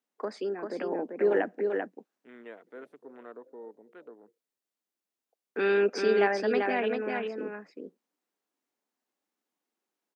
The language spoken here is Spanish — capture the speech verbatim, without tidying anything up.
cocina, cocina pero piola, piola, po. Ya, pero eso es como un arroz completo, po. Mm, sí, mm, la verdad sí, me quedaría bien así. así.